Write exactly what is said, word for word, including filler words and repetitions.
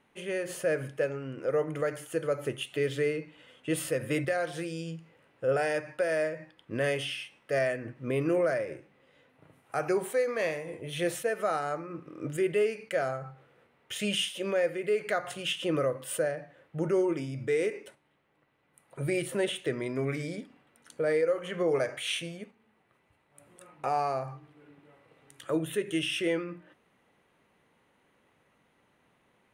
že se v ten rok dva tisíce dvacet čtyři, že se vydaří lépe než ten minulej. A doufejme, že se vám videjka příští, moje videjka příštím roce budou líbit víc než ty minulý, rok, že budou lepší. A, a už se těším